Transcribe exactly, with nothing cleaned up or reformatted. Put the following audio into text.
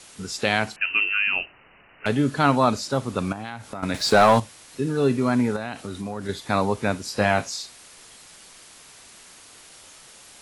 the stats. I do kind of a lot of stuff with the math on Excel. Didn't really do any of that. It was more just kind of looking at the stats.